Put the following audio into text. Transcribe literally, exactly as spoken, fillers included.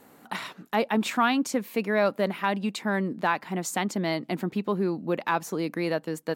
I, I'm trying to figure out then how do you turn that kind of sentiment, and from people who would absolutely agree that this, that